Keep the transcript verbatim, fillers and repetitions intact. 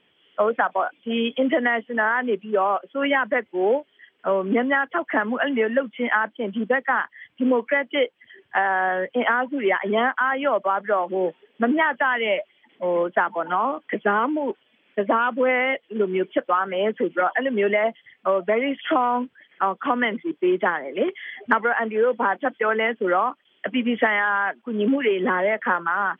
ဟိုစားပေါ့ဒီ international ကနေပြီးတော့အစိုးရဘက်ကိုဟိုများများထောက်ခံမှုအဲ့လိုလှုပ်ချင်းအားဖြင့်ဒီဘက်က democratic အဲအင်အားစုတွေကအရန်အားရော့သွားပြီးတော့ဟိုမမျှတတဲ့ဟိုစားပေါ့နော်ကစားမှုကစားပွဲလိုမျိုးဖြစ်သွားမယ်ဆိုပြီးတော့အဲ့လိုမျိုးလဲဟို very strong comments ပေးကြတယ်လေနောက်ပြီးတော့အန်ဒီတို့ဘာချက်ပြောလဲဆိုတော့အပြည်ပြည်ဆိုင်ရာကုညီမှုတွေလာတဲ့အခါမှာ